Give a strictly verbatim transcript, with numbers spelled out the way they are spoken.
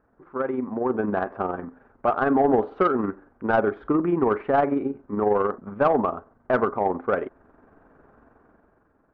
Freddy more than that time, but I'm almost certain neither Scooby nor Shaggy nor Velma ever call him Freddy.